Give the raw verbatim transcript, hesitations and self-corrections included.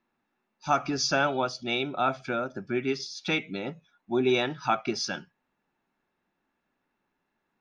Hutchison was named after the British statesman William Hutchison.